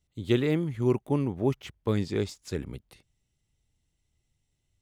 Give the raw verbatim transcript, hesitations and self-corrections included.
ییٚلہِ أمۍ ہیوٚر کُن وُچھ پٔنٛزۍ ٲسۍ ژٔلۍمٕتۍ۔